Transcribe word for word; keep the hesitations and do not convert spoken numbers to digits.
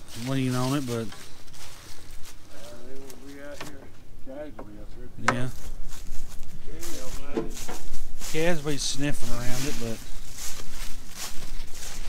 lean on it, but uh, they will be out here. Guys will be out there. Yeah. Yeah, will be sniffing around it, but